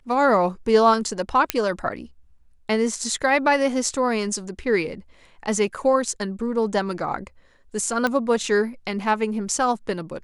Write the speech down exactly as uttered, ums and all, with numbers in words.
Varro belonged to the Popular Party and is described by the historians of the period as a coarse and brutal demagogue, the son of a butcher and having himself been a butcher.